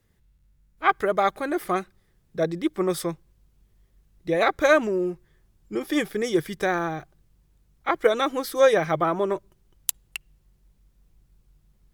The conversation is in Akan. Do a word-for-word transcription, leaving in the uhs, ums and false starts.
Aprɛ baako ne fa da didipono so. Deɛ yɛapae mu no mfimfini yɛ fitaa. Aprɛ no ahosuo yɛ ahabammono.